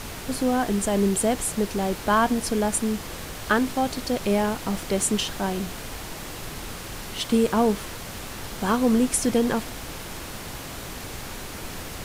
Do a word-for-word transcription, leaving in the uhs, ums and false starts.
Josua in seinem Selbstmitleid baden zu lassen, antwortete er auf dessen Schrei: »Steh auf, warum liegst du denn auf